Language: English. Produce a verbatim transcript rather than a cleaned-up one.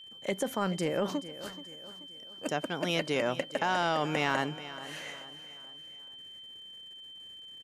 It's a fun do. Definitely a do. Oh, man.